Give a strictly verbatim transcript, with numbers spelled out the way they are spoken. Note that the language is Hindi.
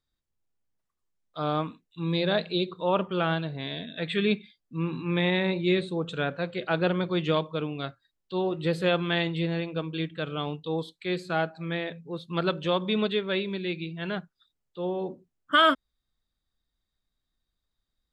अ, मेरा एक और प्लान है एक्चुअली। मैं ये सोच रहा था कि अगर मैं कोई जॉब करूंगा, तो जैसे अब मैं इंजीनियरिंग कंप्लीट कर रहा हूँ, तो उसके साथ में उस मतलब जॉब भी मुझे वही मिलेगी है ना। तो हाँ